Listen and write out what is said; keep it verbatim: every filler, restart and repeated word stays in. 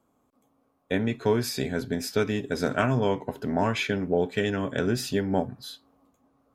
Emi Koussi has been studied as an analogue of the Martian volcano Elysium Mons.